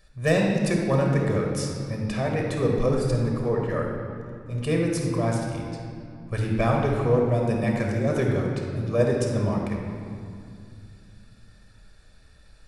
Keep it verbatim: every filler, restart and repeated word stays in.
Then he took one of the goats, and tied it to a post in the courtyard, and gave it some grass to eat. But he bound a cord round the neck of the other goat, and led it to the market.